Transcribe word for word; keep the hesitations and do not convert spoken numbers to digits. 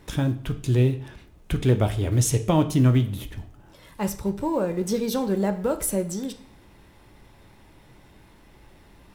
traîne toutes les, toutes les barrières. Mais ce n'est pas antinomique du tout. À ce propos, le dirigeant de Labbox a dit...